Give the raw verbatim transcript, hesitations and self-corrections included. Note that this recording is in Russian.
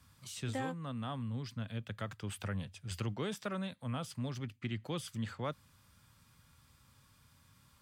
сезонно да. нам нужно это как-то устранять. С другой стороны, у нас может быть перекос в нехватке